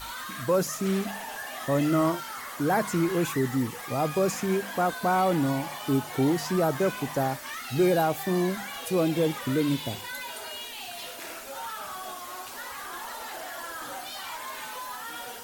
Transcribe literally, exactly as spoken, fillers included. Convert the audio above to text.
bọ́ sí ọ̀nà láti Òṣòdì wàá bọ́ sí pápá ọ̀nà Èkó sí Abẹ́òkúta gbéra fún two hundred kilometre.